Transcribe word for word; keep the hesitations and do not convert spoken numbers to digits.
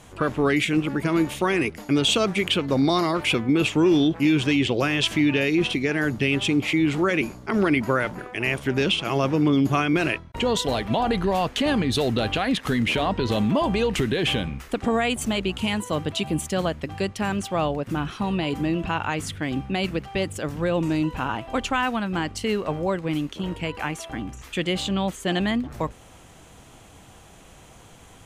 Preparations are becoming frantic, and the subjects of the Monarchs of Misrule use these last few days to get our dancing shoes ready. I'm Rennie Brabner, and after this, I'll have a Moon Pie Minute. Just like Mardi Gras, Cammy's Old Dutch Ice Cream Shop is a Mobile tradition. The parades may be canceled, but you can still let the good times roll with my homemade Moon Pie ice cream made with bits of real moon pie. Or try one of my two award-winning king cake ice creams, traditional cinnamon or